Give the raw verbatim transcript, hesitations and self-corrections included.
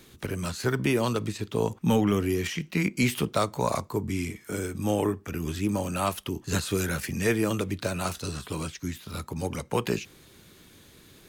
prema Srbiji, onda bi se to moglo riješiti. Isto tako ako bi MOL preuzimao naftu za svoje rafinerije, onda bi ta nafta za Slovačku isto tako mogla poteći.